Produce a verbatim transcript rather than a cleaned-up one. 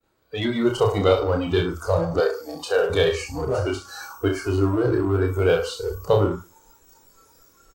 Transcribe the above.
You, you were talking about the one you did with Colin Blake in Interrogation, which right. was which was a really, really good episode. Probably